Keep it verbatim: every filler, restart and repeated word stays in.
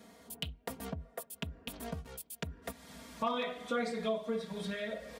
Hi, Jason Golf Principles here.